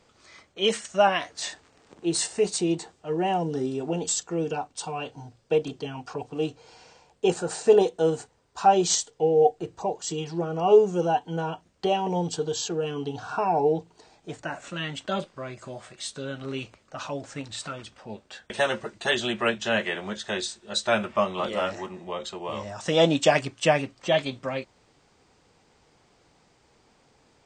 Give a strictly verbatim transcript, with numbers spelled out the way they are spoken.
If that is fitted around the, when it's screwed up tight and bedded down properly, if a fillet of paste or epoxy is run over that nut down onto the surrounding hull, if that flange does break off externally, the whole thing stays put. It can occasionally break jagged, in which case a standard bung like yeah. that wouldn't work so well. Yeah, I think any jagged, jagged, jagged break